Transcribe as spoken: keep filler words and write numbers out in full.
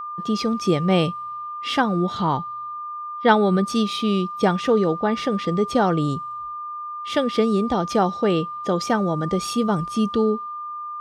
弟兄姐妹，上午好，让我们继续讲授有关圣神的教理。圣神引导教会走向我们的希望基督。